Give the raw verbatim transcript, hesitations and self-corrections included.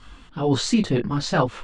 I will see to it myself.